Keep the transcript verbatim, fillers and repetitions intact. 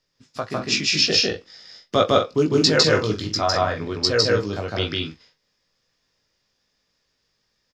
fucking, fucking shoot shit. shit. But but we're, we're terrible at keeping time, and we're terrible at kind of being